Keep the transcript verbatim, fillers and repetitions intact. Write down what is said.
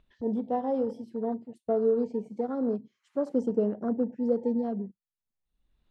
On dit pareil aussi souvent pour sport de riche, et cetera. Mais je pense que c'est quand même un peu plus atteignable.